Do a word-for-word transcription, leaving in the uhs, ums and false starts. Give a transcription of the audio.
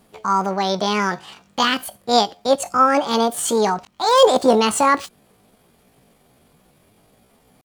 all the way down. That's it. It's on and it's sealed. And if you mess up,